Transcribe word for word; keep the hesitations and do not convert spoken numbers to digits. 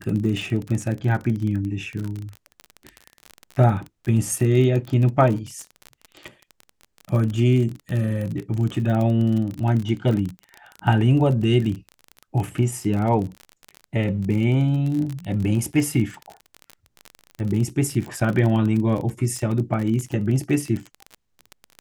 Então, deixa eu pensar aqui rapidinho. Deixa eu. Tá, pensei aqui no país. Pode. é, eu vou te dar um- uma dica ali. A língua dele, oficial, é bem, é bem específico. É bem específico, sabe? É uma língua oficial do país que é bem específico.